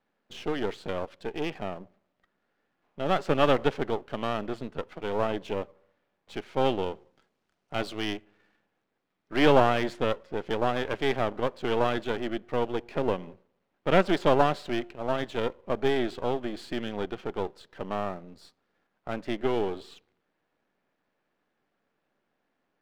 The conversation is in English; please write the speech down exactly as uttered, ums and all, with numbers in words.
show yourself to Ahab. Now that's another difficult command, isn't it, for Elijah to follow, as we realize that if, Eli- if Ahab got to Elijah, he would probably kill him. But as we saw last week, Elijah obeys all these seemingly difficult commands, and he goes.